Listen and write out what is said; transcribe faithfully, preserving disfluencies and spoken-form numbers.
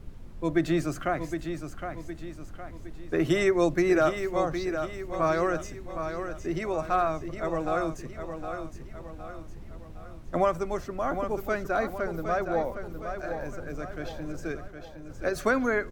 will be Jesus Christ. Will be Jesus Christ. Will be Jesus Christ. That He will be that He will be that priority. Priority. That He will have our loyalty. Our loyalty. Our loyalty. And one of the most remarkable things I found in my walk as a Christian is that it's when we're